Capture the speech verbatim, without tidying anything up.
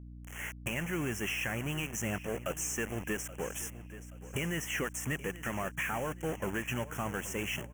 Andrew is a shining example of civil discourse. In this short snippet from our powerful original conversation,